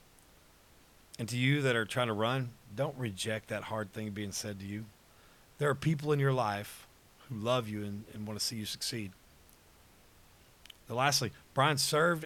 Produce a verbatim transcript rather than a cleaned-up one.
And to you that are trying to run, don't reject that hard thing being said to you. There are people in your life who love you and, and want to see you succeed. And lastly, Brian served